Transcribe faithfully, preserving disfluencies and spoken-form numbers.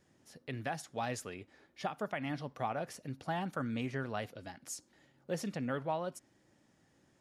Invest wisely, shop for financial products, and plan for major life events. Listen to NerdWallet's